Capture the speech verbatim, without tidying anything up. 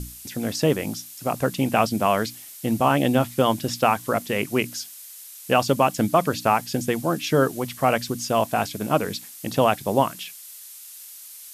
from their savings, it's about thirteen thousand dollars, in buying enough film to stock for up to eight weeks. They also bought some buffer stock since they weren't sure which products would sell faster than others until after the launch.